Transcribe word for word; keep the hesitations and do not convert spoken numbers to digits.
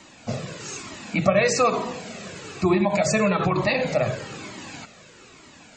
Y para eso tuvimos que hacer un aporte extra.